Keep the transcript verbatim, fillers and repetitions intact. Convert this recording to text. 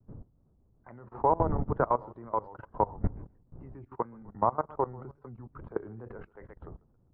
Eine Vorwarnung wurde außerdem ausgesprochen, die sich von Marathon bis zum Jupiter Inlet erstreckte.